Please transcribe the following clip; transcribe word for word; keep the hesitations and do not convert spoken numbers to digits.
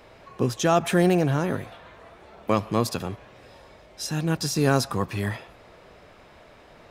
Both job training and hiring. Well, most of them. Sad not to see Oscorp here.